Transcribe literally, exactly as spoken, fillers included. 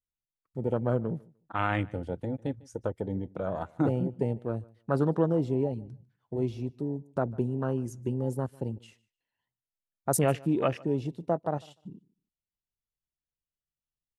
quando era mais novo. Ah, então já tem um tempo que você tá querendo ir pra lá. Tem o tempo, é. Mas eu não planejei ainda. O Egito tá bem mais, bem mais na frente. Assim, eu acho que, eu acho que o Egito tá para